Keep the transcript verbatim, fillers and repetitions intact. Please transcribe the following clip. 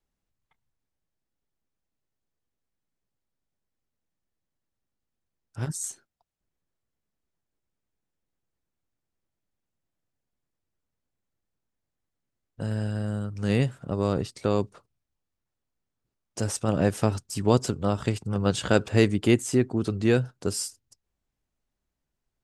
Was? Äh, nee, aber ich glaube, dass man einfach die WhatsApp-Nachrichten, wenn man schreibt, hey, wie geht's dir? Gut und dir? Das